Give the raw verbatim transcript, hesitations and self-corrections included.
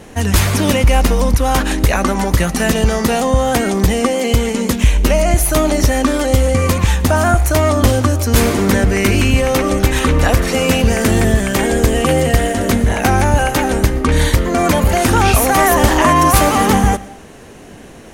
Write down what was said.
Tous les gars pour toi, car dans mon cœur t'es le number one. Hey, laissons les jaloux, partons loin de tout. Na baby, oh, na play